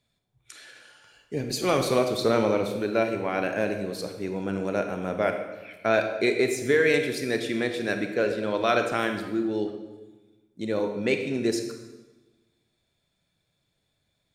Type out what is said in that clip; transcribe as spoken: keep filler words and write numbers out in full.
Yeah, Bismillah wa salatu wassalamu ala rasulillahi wa ala alihi wa sahbihi wa man wala amma ba'd. Uh, it, it's very interesting that you mentioned that because, you know, a lot of times we will, you know, making this